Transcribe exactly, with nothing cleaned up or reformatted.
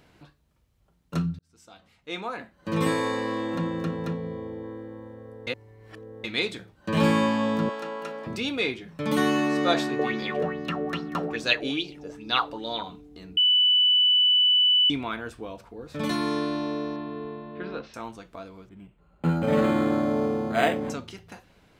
Just aside. A minor. A, A major. D major. Especially D major. Because that E does not belong in D minor as well, of course. Here's what that sounds like, by the way, with the knee. Right? So get that